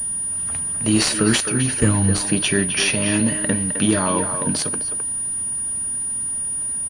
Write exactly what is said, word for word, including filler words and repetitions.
These first three films featured Chan and Biao in support.